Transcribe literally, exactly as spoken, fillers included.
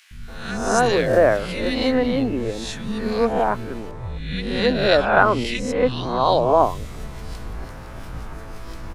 I was there, in an Indian, who looked after me. Cynthia had found me, itching all along.